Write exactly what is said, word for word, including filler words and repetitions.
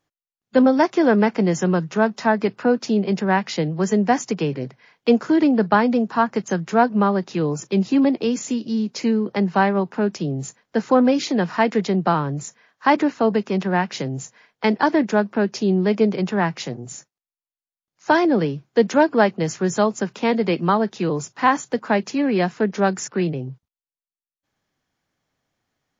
The molecular mechanism of drug-target protein interaction was investigated, including the binding pockets of drug molecules in human A C E two and viral proteins, the formation of hydrogen bonds, hydrophobic interactions, and other drug-protein ligand interactions. Finally, the drug-likeness results of candidate molecules passed the criteria for drug screening.